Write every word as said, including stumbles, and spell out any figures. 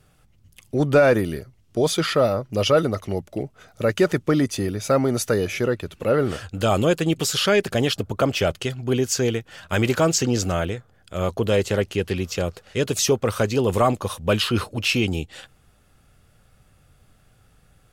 Ударили по США, нажали на кнопку, ракеты полетели, самые настоящие ракеты, правильно? Да, но это не по США, это, конечно, по Камчатке были цели. Американцы не знали, куда эти ракеты летят. Это все проходило в рамках больших учений.